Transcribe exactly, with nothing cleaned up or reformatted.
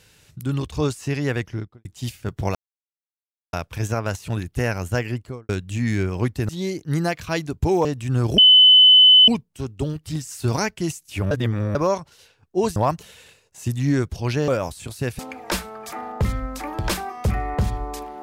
de notre série avec le collectif pour la, la préservation des terres agricoles du Ruthénancier. Nina Cried Power d'une route dont il sera question. D'abord, au c'est du projet sur C F.